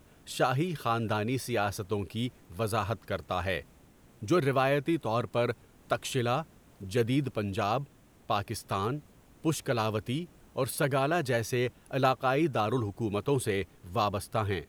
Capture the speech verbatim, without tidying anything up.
شاہی خاندانی سیاستوں کی وضاحت کرتا ہے، جو روایتی طور پر تکشلا، جدید پنجاب، پاکستان، پشکلاوتی اور سگالا جیسے علاقائی دارالحکومتوں سے وابستہ ہیں۔